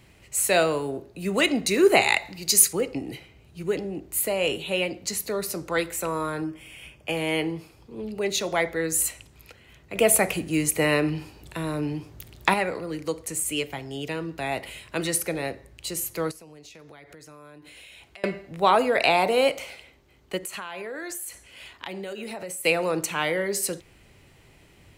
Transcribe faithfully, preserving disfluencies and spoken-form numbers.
So you wouldn't do that. You just wouldn't. You wouldn't say, hey, just throw some brakes on and windshield wipers. I guess I could use them. Um, I haven't really looked to see if I need them, but I'm just going to just throw some windshield wipers on. And while you're at it, the tires, I know you have a sale on tires, so